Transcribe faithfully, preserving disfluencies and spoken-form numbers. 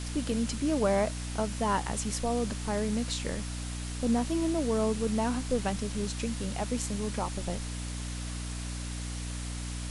beginning to be aware of that as he swallowed the fiery mixture, but nothing in the world would now have prevented his drinking every single drop of it.